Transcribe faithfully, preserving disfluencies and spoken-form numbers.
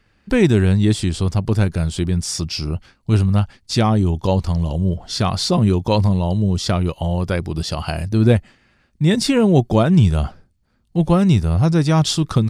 对的人也许说他不太敢随便辞职，为什么呢？家有高堂老木，下上有高堂老木，下有嗷嗷待哺的小孩，对不对？年轻人我管你的，我管你的，他在家吃啃